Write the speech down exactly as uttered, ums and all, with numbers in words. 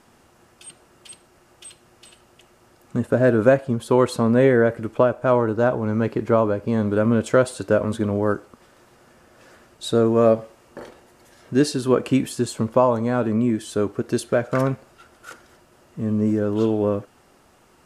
If I had a vacuum source on there, I could apply power to that one and make it draw back in, but I'm going to trust that that one's going to work. So uh, this is what keeps this from falling out in use. So put this back on, and the uh, little uh,